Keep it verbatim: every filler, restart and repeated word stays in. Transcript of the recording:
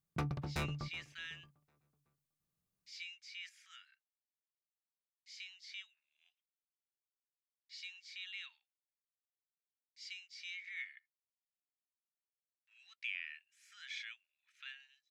星期三、星期四、星期五、星期六、星期日，五点四十五分。